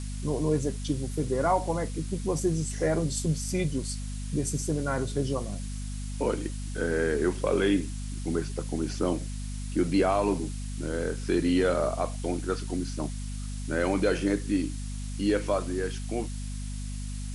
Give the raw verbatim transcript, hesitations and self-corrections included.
no, no Executivo Federal? Como é que, que vocês esperam de subsídios desses seminários regionais? Olha, é, eu falei no começo da comissão que o diálogo, né, seria a tônica dessa comissão, né, onde a gente ia fazer as